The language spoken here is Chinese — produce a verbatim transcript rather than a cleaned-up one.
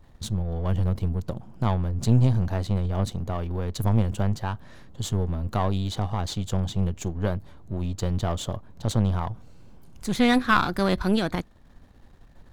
什么我完全都听不懂。那我们今天很开心的邀请到一位这方面的专家，就是我们高一消化系中心的主任吴怡珍教授。教授你好。主持人好，各位朋友大家